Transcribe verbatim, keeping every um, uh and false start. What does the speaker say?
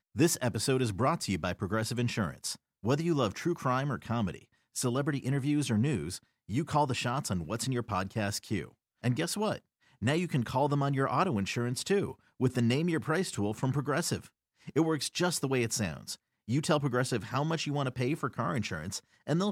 This episode is brought to you by Progressive Insurance. Whether you love true crime or comedy, celebrity interviews or news, you call the shots on what's in your podcast queue. And guess what? Now you can call them on your auto insurance too with the Name Your Price tool from Progressive. It works just the way it sounds. You tell Progressive how much you want to pay for car insurance, and they'll